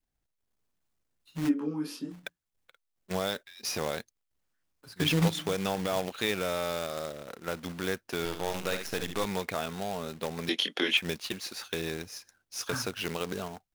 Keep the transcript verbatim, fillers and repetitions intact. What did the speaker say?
qui est bon aussi. Ouais, c'est vrai. Parce que je pense, ouais, non, mais en vrai, la, la doublette euh, Van Dijk Saliba, moi, carrément, euh, dans mon équipe Ultimate Team, ce serait, ce serait ça que j'aimerais bien. Hein.